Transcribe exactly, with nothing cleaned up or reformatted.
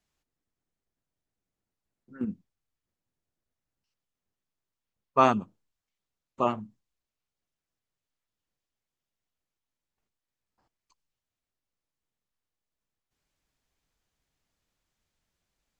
مم. فاهمك. فاهم.